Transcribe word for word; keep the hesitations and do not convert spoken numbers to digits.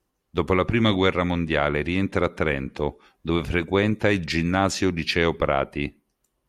Dopo la prima guerra mondiale rientra a Trento, dove frequenta il Ginnasio Liceo Prati.